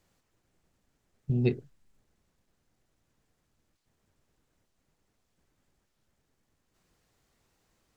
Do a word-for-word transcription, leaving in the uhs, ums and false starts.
Des-